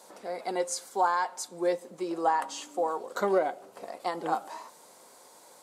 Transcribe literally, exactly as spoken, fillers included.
Okay, and it's flat with the latch forward. Correct. Okay, and up.